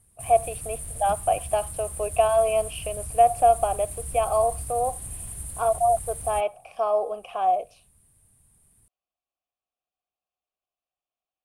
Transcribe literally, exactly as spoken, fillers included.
hätte ich nicht gedacht, weil ich dachte, Bulgarien, schönes Wetter, war letztes Jahr auch so, aber zurzeit grau und kalt.